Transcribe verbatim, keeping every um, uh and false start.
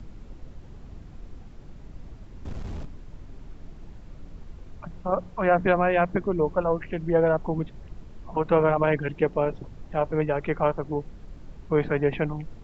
और और या फिर हमारे यहाँ पे कोई लोकल आउटलेट भी अगर आपको कुछ हो तो, अगर हमारे घर के पास यहाँ पे मैं जाके खा सकूँ, कोई सजेशन हो।